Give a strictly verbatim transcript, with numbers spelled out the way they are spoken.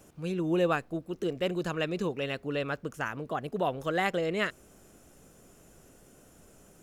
ไม่รู้เลยว่ะกูกูตื่นเต้นกูทำอะไรไม่ถูกเลยเนี่ยกูเลยมาปรึกษามึงก่อนนี่กูบอกมึงคนแรกเลยเนี่ย